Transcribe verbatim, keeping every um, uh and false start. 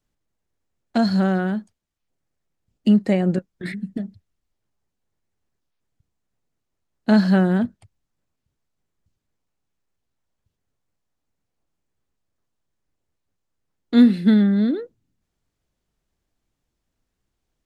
Aham, entendo. Aham, uhum,